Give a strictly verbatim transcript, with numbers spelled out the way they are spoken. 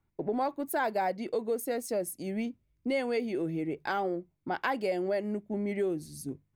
Okpomọkụ taa ga-adị ogo Celsius iri na-enweghị ohere anwụ ma a ga-enwe nnukwu mmiri ozizo.